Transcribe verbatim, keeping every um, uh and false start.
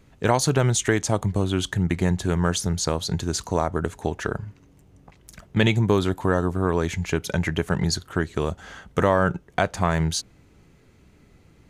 It also demonstrates how composers can begin to immerse themselves into this collaborative culture. Many composer-choreographer relationships enter different music curricula, but are, at times,